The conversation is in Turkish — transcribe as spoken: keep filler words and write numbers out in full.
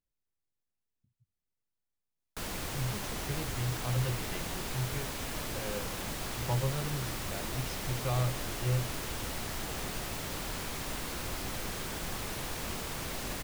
Bu çok böyle benim arada bir denge. Çünkü e, babalarımız yani X kuşağı Z